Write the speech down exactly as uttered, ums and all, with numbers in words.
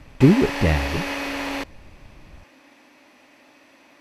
Do it, Daddy.